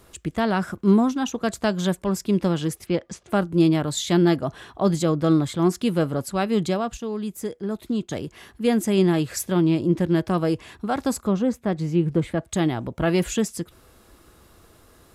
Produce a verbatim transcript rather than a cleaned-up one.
W szpitalach można szukać także w Polskim Towarzystwie Stwardnienia Rozsianego. Oddział dolnośląski we Wrocławiu działa przy ulicy Lotniczej. Więcej na ich stronie internetowej. Warto skorzystać z ich doświadczenia, bo prawie wszyscy,